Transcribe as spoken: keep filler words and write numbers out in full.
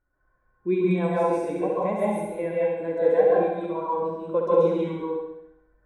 We have sixty podcasts here, let's continue